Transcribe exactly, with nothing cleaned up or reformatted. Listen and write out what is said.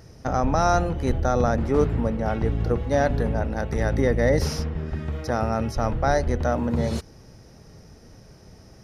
Aman, kita lanjut menyalip truknya dengan hati-hati ya guys, jangan sampai kita menyenggol